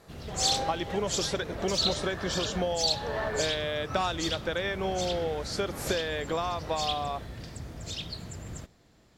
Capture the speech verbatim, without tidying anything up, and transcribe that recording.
Ali puno, puno smo sretni što smo e, dali na terenu srce, glava.